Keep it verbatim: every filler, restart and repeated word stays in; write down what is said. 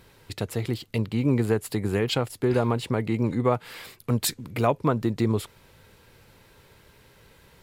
tatsächlich entgegengesetzte Gesellschaftsbilder manchmal gegenüber. Und glaubt man den Demos